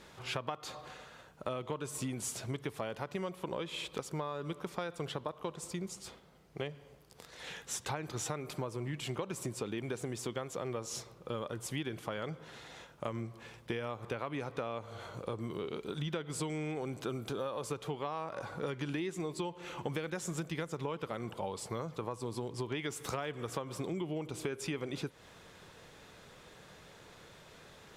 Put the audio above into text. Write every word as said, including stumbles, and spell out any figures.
Schabbat-Gottesdienst mitgefeiert. Hat jemand von euch das mal mitgefeiert, so einen Schabbat-Gottesdienst? Nee? Es ist total interessant, mal so einen jüdischen Gottesdienst zu erleben. Der ist nämlich so ganz anders, äh, als wir den feiern. Ähm, der, der Rabbi hat da ähm, Lieder gesungen und, und äh, aus der Tora äh, gelesen und so. Und währenddessen sind die ganze Zeit Leute rein und raus. Ne? Da war so, so, so reges Treiben. Das war ein bisschen ungewohnt. Das wäre jetzt hier, wenn ich jetzt